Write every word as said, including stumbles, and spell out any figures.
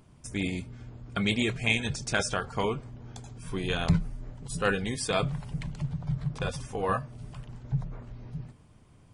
the a media pane and to test our code. If we um, start a new sub, test four.